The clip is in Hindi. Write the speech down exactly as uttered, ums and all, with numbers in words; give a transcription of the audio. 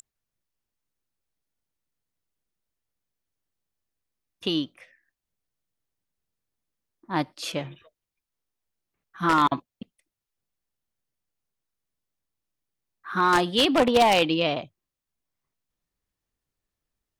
ठीक। अच्छा। हाँ। हाँ, ये बढ़िया आइडिया है।